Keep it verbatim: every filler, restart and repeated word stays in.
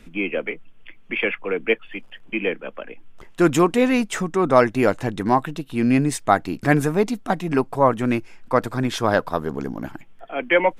এগিয়ে যাবে, বিশেষ করে ব্রেক্সিট ডিলের ব্যাপারে। তো জোটের এই ছোট দলটি অর্থাৎ ডেমোক্রেটিক ইউনিয়নিস্ট পার্টি কনজারভেটিভ পার্টির লক্ষ্য অর্জনে কতখানি সহায়ক হবে বলে মনে হয়?